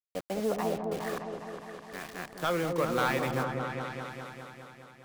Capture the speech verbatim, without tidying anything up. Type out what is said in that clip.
เป็น ยู ไอ ค่ะถ้าอย่าลืมกดไลค์นะครับ